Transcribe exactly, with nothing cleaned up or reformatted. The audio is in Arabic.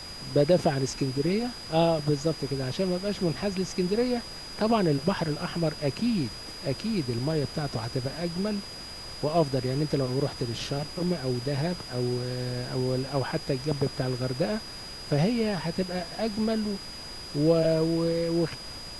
بدافع عن اسكندريه. اه بالظبط كده، عشان ما ابقاش منحاز لاسكندريه. طبعا البحر الاحمر اكيد اكيد الميه بتاعته هتبقى اجمل وافضل. يعني انت لو رحت للشرم او دهب او او او حتى الجنب بتاع الغردقه، فهي هتبقى اجمل و و